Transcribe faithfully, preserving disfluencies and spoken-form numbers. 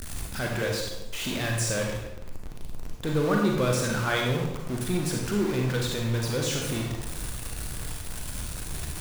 addressed, she answered. To the only person I know who feels a true interest in Miss Westerfield.